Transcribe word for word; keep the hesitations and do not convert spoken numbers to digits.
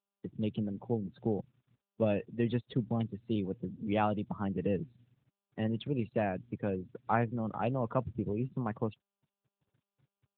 it's making them cool in school, but they're just too blind to see what the reality behind it is. And it's really sad because I've known I know a couple people, even some of my close